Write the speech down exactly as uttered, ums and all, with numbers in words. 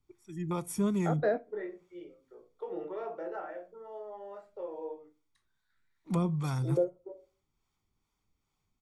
queste situazioni. Vabbè, pure istinto. Comunque, vabbè, dai, abbiamo sto... Va bene.